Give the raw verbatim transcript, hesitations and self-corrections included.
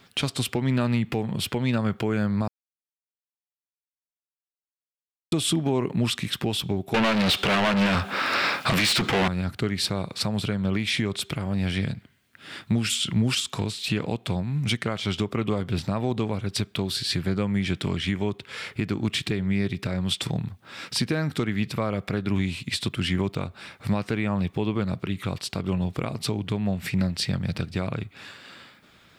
Často spomínaný, po, spomíname pojem to súbor mužských spôsobov konania, správania a vystupovania, ktorý sa samozrejme líši od správania žien. Muž, mužskosť je o tom, že kráčaš dopredu aj bez návodov a receptov, si si vedomý, že tvoj život je do určitej miery tajomstvom. Si ten, ktorý vytvára pre druhých istotu života v materiálnej podobe, napríklad stabilnou prácou, domom, financiami a tak ďalej.